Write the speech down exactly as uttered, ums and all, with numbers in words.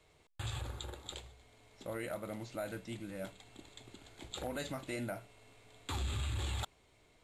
Sorry, aber da muss leider Deagle her. Oder ich mach den da.